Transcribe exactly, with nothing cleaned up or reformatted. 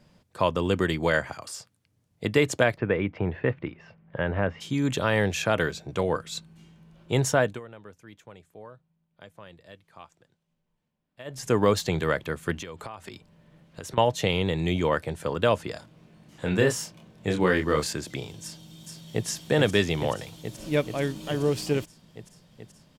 called the Liberty Warehouse. It dates back to the eighteen fifties and has huge iron shutters and doors. Inside door number three twenty-four, I find Ed Kaufman. Ed's the roasting director for Joe Coffee, a small chain in New York and Philadelphia. And this is where he roasts his beans. It's been a busy morning. It's, yep, it's, I, I roasted it. It's, it's,